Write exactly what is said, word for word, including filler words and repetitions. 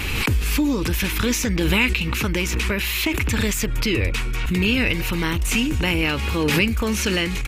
Voel de verfrissende werking van deze perfecte receptuur. Meer informatie bij jouw ProWin-consulent